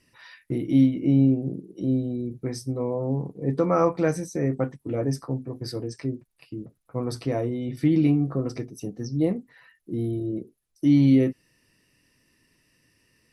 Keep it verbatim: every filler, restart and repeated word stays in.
Y, y, y, y, pues no, he tomado clases eh, particulares con profesores que, que- con los que hay feeling, con los que te sientes bien. Y, y